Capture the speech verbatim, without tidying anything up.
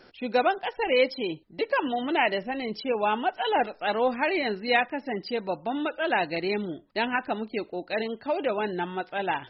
Shugaban ƙasar ya ce, dukanmu muna da sanin cewa matsalar tsaro har yanzu ya kasance babban matsala gare mu, don haka muke ƙoƙarin kauda wannan matsala.